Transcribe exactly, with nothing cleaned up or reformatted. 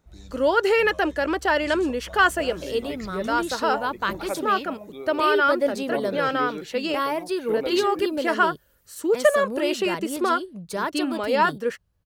क्रोधेन तं कर्मचारिणं निष्कासयम्। यदा सः अस्माकम् उत्तमानां तन्त्रज्ञानां विषये प्रतियोगिभ्यः सूचनां प्रेषयति स्म इति मया दृष्टम्।